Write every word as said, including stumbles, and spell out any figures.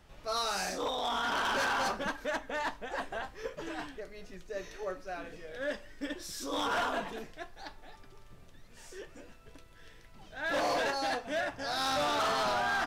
Five. Get Michi's dead corpse out of here. Slap. Oh,